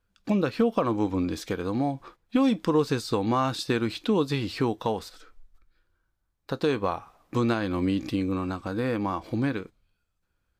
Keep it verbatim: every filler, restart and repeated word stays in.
今度は評価の部分ですけれども、良いプロセスを回している人をぜひ評価をする。例えば、部内のミーティングの中で、まあ、褒める。